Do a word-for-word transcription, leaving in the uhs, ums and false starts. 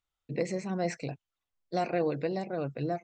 Ves esa mezcla, la revuelves, la revuelves, la